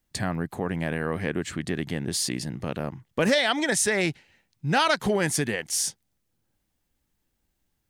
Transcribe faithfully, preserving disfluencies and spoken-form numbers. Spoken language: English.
town recording at Arrowhead, which we did again this season. But um, but hey, I'm going to say not a coincidence.